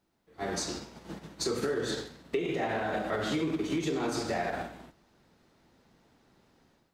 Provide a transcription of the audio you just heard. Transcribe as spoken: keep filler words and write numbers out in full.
privacy. So first, big data are huge, huge amounts of data